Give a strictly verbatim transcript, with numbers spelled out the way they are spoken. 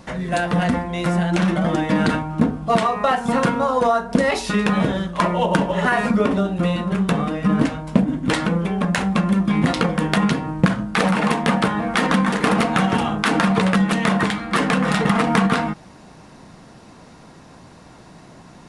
Lahat minsan mo yan o basta mawag na siya Has gudon min mo yan